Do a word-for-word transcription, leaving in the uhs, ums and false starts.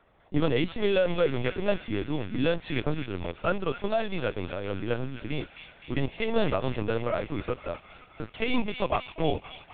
이번 에이씨밀란과의 경기가 끝난 뒤에도 밀란 측의 선수들, 뭐 산드로 토날리라든가 이런 밀란 선수들이 우리는 케인을 막으면 된다는 걸 알고 있었다. 그래서 케인부터 막고